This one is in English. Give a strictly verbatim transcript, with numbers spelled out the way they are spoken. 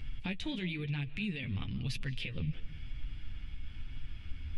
I told her you would not be there, Mom, whispered Caleb.